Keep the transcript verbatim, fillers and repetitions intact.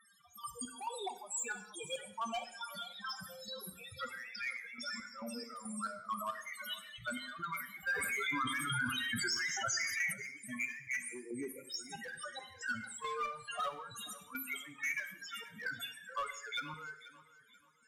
belle emoción quieren comer.